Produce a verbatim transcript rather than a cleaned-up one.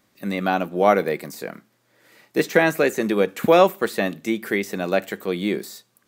in the amount of water they consume. This translates into a twelve percent decrease in electrical use.